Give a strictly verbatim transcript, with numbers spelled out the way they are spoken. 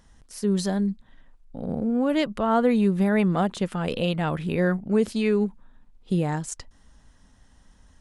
Susan, would it bother you very much if I ate out here with you?" he asked.